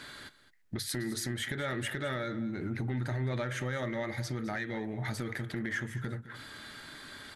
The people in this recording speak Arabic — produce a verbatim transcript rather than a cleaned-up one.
بس بس مش كده مش كده الهجوم بتاعهم بيبقى ضعيف شويه، ولا هو على حسب اللعيبه وحسب الكابتن بيشوفه كده؟